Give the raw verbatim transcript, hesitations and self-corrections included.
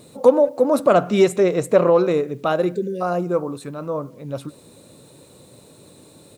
¿Cómo, cómo es para ti este, este rol de, de padre y cómo ha ido evolucionando en las últimas?